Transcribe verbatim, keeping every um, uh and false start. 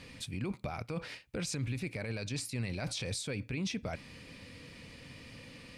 sviluppato per semplificare la gestione e l'accesso ai principali